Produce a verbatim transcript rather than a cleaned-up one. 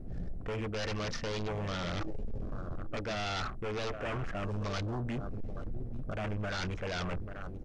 Thank you very much sa inyong uh, pag uh, welcome sa aming mga newbie. Maraming maraming salamat.